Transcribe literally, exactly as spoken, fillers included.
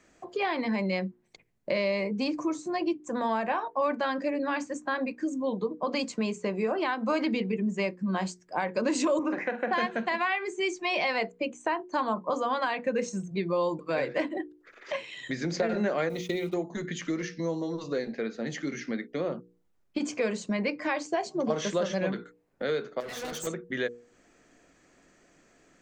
Yok yani hani e, dil kursuna gittim o ara. Orada Ankara Üniversitesi'nden bir kız buldum. O da içmeyi seviyor. Yani böyle birbirimize yakınlaştık, arkadaş olduk. Sen sever misin içmeyi? Evet. Peki sen? Tamam. O zaman arkadaşız gibi oldu böyle. Evet. Bizim Evet. seninle aynı şehirde okuyup hiç görüşmüyor olmamız da enteresan. Hiç görüşmedik değil mi? Hiç görüşmedik. Karşılaşmadık da sanırım. Karşılaşmadık. Evet, Evet. karşılaşmadık bile.